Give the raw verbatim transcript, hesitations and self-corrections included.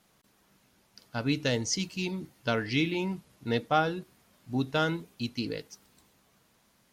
Habita en Sikkim, Darjeeling, Nepal, Bután y Tíbet.